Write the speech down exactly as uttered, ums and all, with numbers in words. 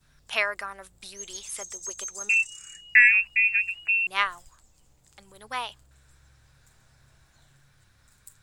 "Paragon of beauty," said the wicked woman. "Now," and went away.